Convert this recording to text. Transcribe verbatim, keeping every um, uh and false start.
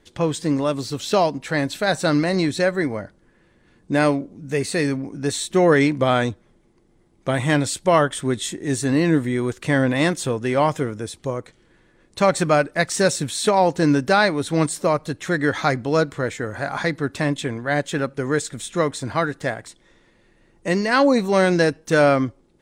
posting levels of salt and trans fats on menus everywhere. Now, they say this story by by Hannah Sparks, which is an interview with Karen Ansell, the author of this book, talks about excessive salt in the diet was once thought to trigger high blood pressure, hypertension, ratchet up the risk of strokes and heart attacks. And now we've learned that um,